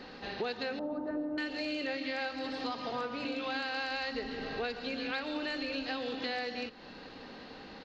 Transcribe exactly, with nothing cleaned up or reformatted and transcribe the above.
وثمود الذين جابوا الصخر بالواد وفرعون ذي الأوتاد